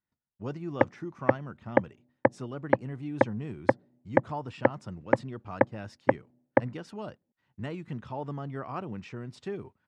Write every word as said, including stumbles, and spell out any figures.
Whether you love true crime or comedy, celebrity interviews or news, you call the shots on what's in your podcast queue. And guess what? Now you can call them on your auto insurance too